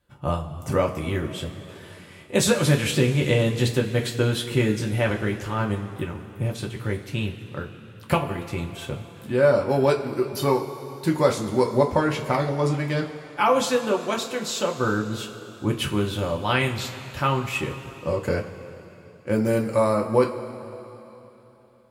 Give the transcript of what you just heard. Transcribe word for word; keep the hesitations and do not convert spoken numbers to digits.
um, throughout the years. And, and so that was interesting, and just to mix those kids and have a great time, and you know, they have such a great team, or a couple great teams. So yeah, well, what? So two questions. What what part of Chicago was it again? I was in the western suburbs, which was uh, Lyons Township. Okay, and then uh, what?